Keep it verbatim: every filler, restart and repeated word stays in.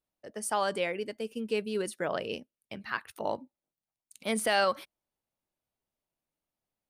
the solidarity that they can give you is really impactful. And so